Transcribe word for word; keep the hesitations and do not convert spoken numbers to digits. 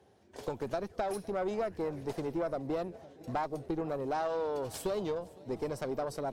Concretar esta última viga que en definitiva también va a cumplir un anhelado sueño de quienes habitamos en la